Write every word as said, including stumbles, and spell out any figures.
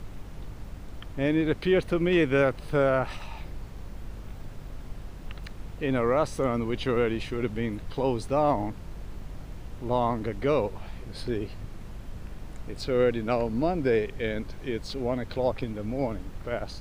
And it appeared to me that uh, in a restaurant which already should have been closed down long ago, you see, it's already now Monday and it's one o'clock in the morning, past